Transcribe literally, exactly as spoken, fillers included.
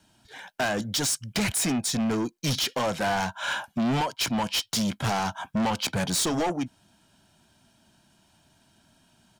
uh, just getting to know each other much, much deeper, much better. So what we